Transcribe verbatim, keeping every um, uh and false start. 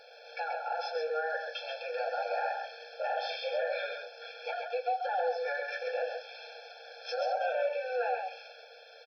Honestly, Laura, I can't do that like that. Last year, yeah, people thought I was very creative. So what do I do?